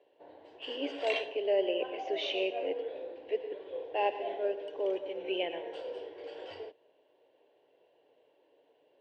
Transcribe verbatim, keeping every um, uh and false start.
He is particularly associated with the Papenburg court in Vienna.